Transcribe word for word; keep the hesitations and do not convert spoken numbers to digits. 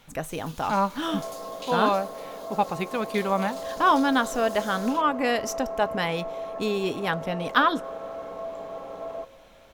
Ganska sent då. Ja. Och, ja. och pappa tyckte det var kul att vara med. Ja, men alltså det, han har stöttat mig i, egentligen i allt.